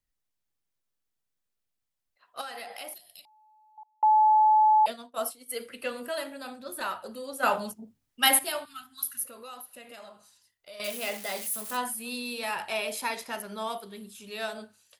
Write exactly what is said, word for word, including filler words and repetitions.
Olha, essa eu não posso te dizer porque eu nunca lembro o nome dos, ál- dos álbuns. Mas tem algumas músicas que eu gosto, que é aquela é, Realidade de Fantasia, é, Chá de Casa Nova, do Henrique Juliano.